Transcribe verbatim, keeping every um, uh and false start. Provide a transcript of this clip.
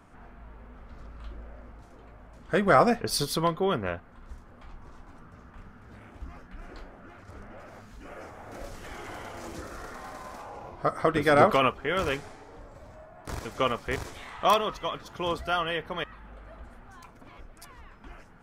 Hey, where are they? Is someone going there? How, how do you get out? They've gone up here, I think. They've gone up here. Oh no, it's got it's closed down here. Come here.